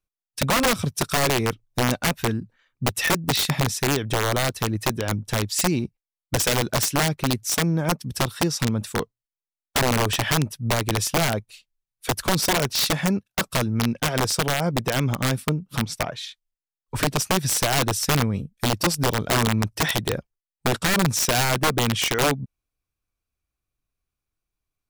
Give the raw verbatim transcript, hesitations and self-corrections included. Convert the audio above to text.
تقول آخر التقارير أن أبل بتحد الشحن السريع بجوالاتها اللي تدعم تايب سي بس على الأسلاك اللي تصنعت بترخيصها المدفوع. أما لو شحنت باقي الأسلاك فتكون سرعة الشحن أقل من أعلى سرعة بدعمها آيفون خمسة عشر. وفي تصنيف السعادة السنوي اللي تصدر الأمم المتحدة ويقارن السعادة بين الشعوب